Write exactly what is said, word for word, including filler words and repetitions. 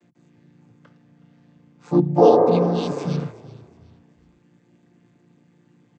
Футбол прямой эфир.